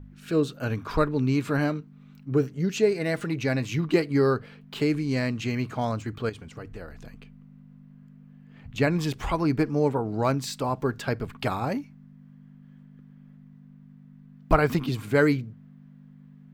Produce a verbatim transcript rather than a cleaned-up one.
feels an incredible need for him. With Uche and Anthony Jennings, you get your K V N, Jamie Collins replacements right there, I think. Jennings is probably a bit more of a run-stopper type of guy. But I think he's very